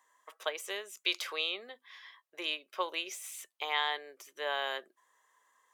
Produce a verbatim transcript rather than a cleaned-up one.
of places between the police and the